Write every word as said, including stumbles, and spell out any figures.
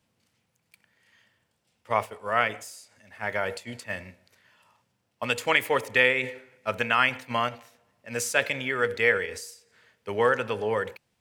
The prophet writes in Haggai two ten, "On the twenty-fourth day of the ninth month, in the second year of Darius, the word of the Lord